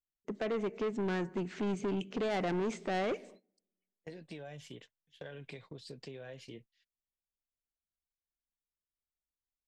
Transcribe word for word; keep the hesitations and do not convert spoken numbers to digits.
¿Te parece que es más difícil crear amistades? Eso te iba a decir, eso era lo que justo te iba a decir.